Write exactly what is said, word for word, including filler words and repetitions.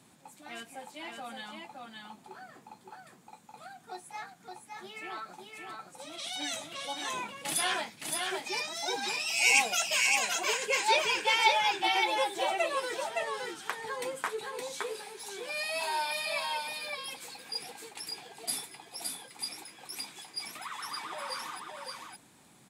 Hey, let's let Jack go now. Jack go now. Costa, Costa, here, here. You got it, you got it. Oh, oh, oh. You got it, I got it. Jump in on her, jump in on her.